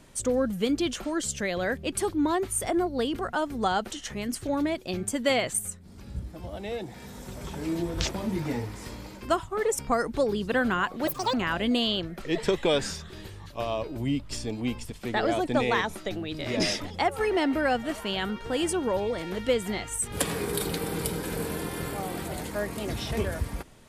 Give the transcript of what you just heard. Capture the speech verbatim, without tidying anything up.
stored vintage horse trailer, it took months and a labor of love to transform it into this. Come on in. I'll show you where the fun begins. The hardest part, believe it or not, was figuring out a name. It took us uh, weeks and weeks to figure out the name. That was like the, the last thing we did. Yeah. Every member of the fam plays a role in the business. Oh, it's like a hurricane of sugar.